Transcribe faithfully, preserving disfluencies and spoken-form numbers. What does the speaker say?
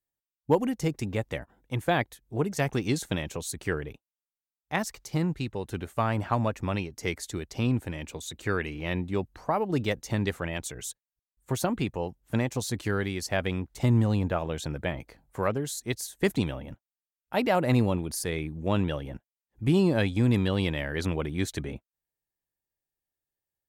What would it take to get there? In fact, what exactly is financial security? Ask ten people to define how much money it takes to attain financial security, and you'll probably get ten different answers. For some people, financial security is having ten million dollars in the bank. For others, it's fifty million dollars. I doubt anyone would say one million dollars. Being a unimillionaire isn't what it used to be.